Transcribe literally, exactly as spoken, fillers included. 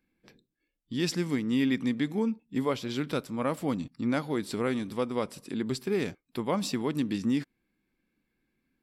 Если вы не элитный бегун и ваш результат в марафоне не находится в районе два двадцать или быстрее, то вам сегодня без них.